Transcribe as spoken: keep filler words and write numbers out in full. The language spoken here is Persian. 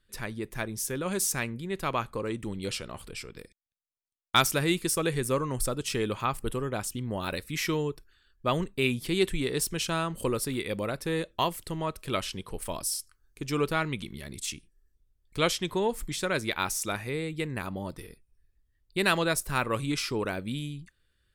تهیه‌ترین سلاح سنگین تبهکارای دنیا شناخته شده. اسلحه‌ای که سال هزار و نهصد و چهل و هفت به طور رسمی معرفی شد و اون ای کی توی اسمش هم خلاصه یه عبارت آوتومات کلاشنیکوف است که جلوتر میگیم یعنی چی. کلاشنیکوف بیشتر از یه اسلحه یه نماده. یه نماد از طراحی شوروی